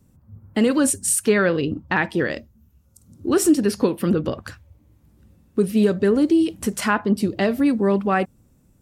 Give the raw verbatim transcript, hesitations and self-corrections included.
And it was scarily accurate. Listen to this quote from the book. With the ability to tap into every worldwide